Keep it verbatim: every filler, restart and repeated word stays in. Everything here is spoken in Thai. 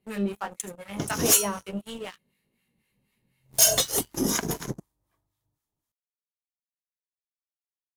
เงินรีฟันคืนแน่จะพยายามเต็มที่อ่ะ